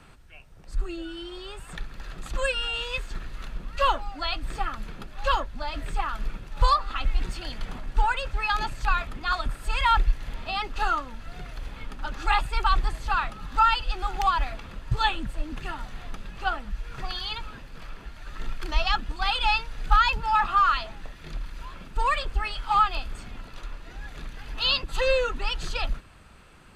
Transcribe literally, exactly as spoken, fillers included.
Squeeze, squeeze, go, legs down, go, legs down. Full high fifteen, forty-three on the start. Now let's sit up and go. Aggressive off the start, right in the water. Blades and go. Good, clean. Maya, blade in, five more high. forty-three on it. In two, big shift.